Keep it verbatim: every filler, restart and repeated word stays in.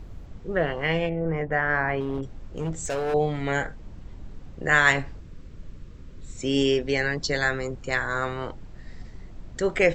Bene, dai, insomma, dai, sì, via, non ci lamentiamo. Tu che